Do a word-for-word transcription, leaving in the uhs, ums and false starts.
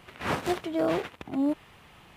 You have to do